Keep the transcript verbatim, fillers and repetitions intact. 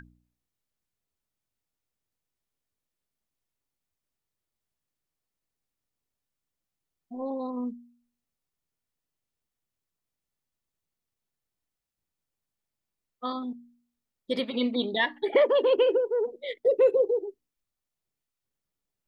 Oh, oh, jadi pengen pindah.